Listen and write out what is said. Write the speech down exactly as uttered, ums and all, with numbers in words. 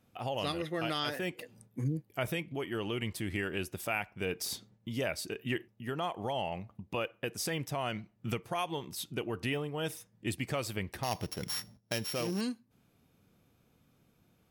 hold on. As long as we're I, not. I think, mm-hmm. I think what you're alluding to here is the fact that, yes, you're, you're not wrong, but at the same time, the problems that we're dealing with is because of incompetence. And so, mm-hmm.